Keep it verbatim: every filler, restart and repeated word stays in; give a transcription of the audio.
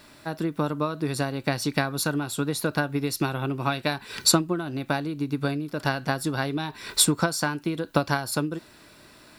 नवरात्रि पर्व दुई हजार एकासीका अवसरमा स्वदेश तथा विदेशमा रहनुभएका सम्पूर्ण नेपाली दिदीबहिनी तथा दाजुभाइमा सुख शान्ति तथा समृद्धि